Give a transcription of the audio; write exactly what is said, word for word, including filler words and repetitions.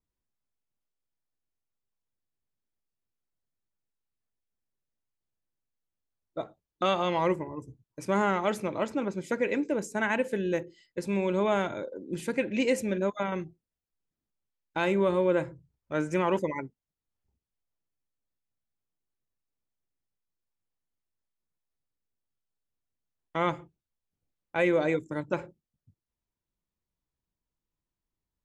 لا. اه اه، معروفه معروفه، اسمها ارسنال ارسنال، بس مش فاكر امتى، بس انا عارف ال... اسمه اللي هو، مش فاكر ليه اسم اللي هو. ايوه هو ده، بس دي معروفه معانا. اه ايوه ايوه افتكرتها.